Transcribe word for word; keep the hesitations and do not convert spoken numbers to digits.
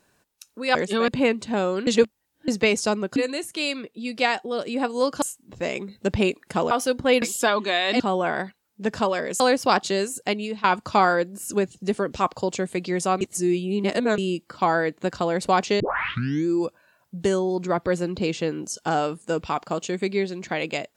We also know Pantone is based on the. In this game, you get little, you have a little thing, the paint color. Also played so good color. The colors, color swatches, and you have cards with different pop culture figures on. So you need the card, the color swatches to build representations of the pop culture figures and try to get